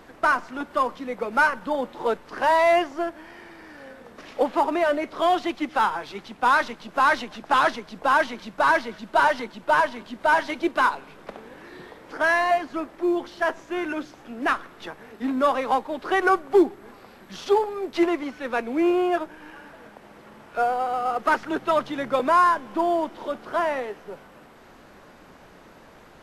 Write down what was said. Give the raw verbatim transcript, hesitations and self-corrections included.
passent le temps qui les gomma, d'autres treize ont formé un étrange équipage. Équipage, équipage, équipage, équipage, équipage, équipage, équipage, équipage, équipage. Treize pour chasser le snark. Ils n'auraient rencontré le bout. Zoom qui les vit s'évanouir, euh, passe le temps qui les gomma, d'autres treize